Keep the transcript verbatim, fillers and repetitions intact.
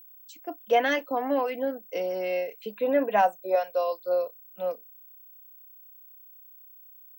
çıkıp genel kamuoyunun e, fikrinin biraz bu yönde olduğunu